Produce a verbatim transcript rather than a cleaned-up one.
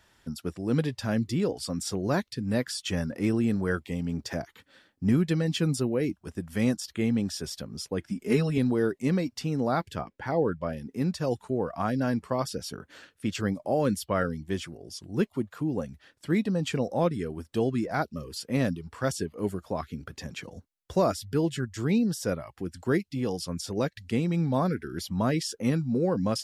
with limited time deals on select next-gen Alienware gaming tech. New dimensions await with advanced gaming systems like the Alienware M eighteen laptop powered by an Intel Core i nine processor featuring awe-inspiring visuals, liquid cooling, three-dimensional audio with Dolby Atmos, and impressive overclocking potential. Plus, build your dream setup with great deals on select gaming monitors, mice, and more must